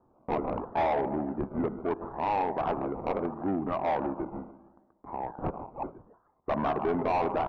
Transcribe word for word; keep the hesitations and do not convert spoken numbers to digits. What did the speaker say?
آلودگی خودها و از خارجگونه آلودگی پاسدار و مردم را در